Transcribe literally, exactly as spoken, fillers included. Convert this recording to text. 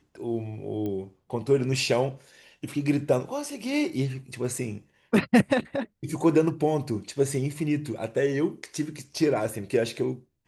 o, o controle no chão e fiquei gritando, consegui! E, tipo assim, e ficou dando ponto, tipo assim, infinito. Até eu que tive que tirar, assim, porque acho que eu